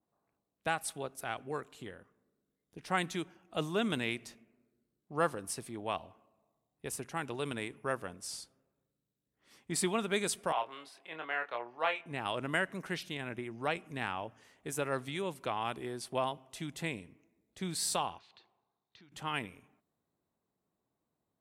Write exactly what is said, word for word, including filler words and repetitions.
That's what's at work here. They're trying to eliminate reverence, if you will. Yes, they're trying to eliminate reverence. You see, one of the biggest problems in America right now, in American Christianity right now, is that our view of God is, well, too tame, too soft, too tiny.